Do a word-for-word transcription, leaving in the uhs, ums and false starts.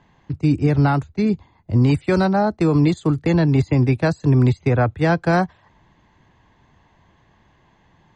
Ity herinandro ity ny fionana teo amin'ny solotena ny sendika sy ny ministera mpiaka